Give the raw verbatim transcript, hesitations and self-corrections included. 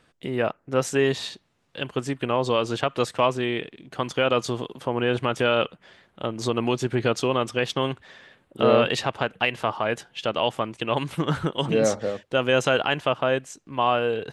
Ja, das sehe ich im Prinzip genauso. Also ich habe das quasi konträr dazu formuliert. Ich meinte ja an so eine Multiplikation als Rechnung. Äh, Ja, ich habe halt Einfachheit statt Aufwand genommen. Und ja, ja. da wäre es halt Einfachheit mal